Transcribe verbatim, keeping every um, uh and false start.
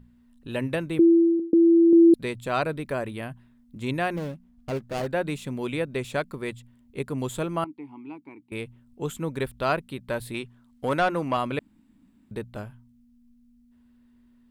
London ਦੀ ਦੇ ਚਾਰ ਅਧਿਕਾਰੀਆਂ, ਜਿਨ੍ਹਾਂ ਨੇ ਅਲ ਕਾਇਦਾ ਦੀ ਸ਼ਮੂਲੀਅਤ ਦੇ ਸ਼ੱਕ ਵਿੱਚ ਇੱਕ ਮੁਸਲਮਾਨ 'ਤੇ ਹਮਲਾ ਕਰਕੇ ਉਸ ਨੂੰ ਗ੍ਰਿਫਤਾਰ ਕੀਤਾ ਸੀ, ਉਨ੍ਹਾਂ ਨੂੰ ਮਾਮਲੇ ਦਿੱਤਾ।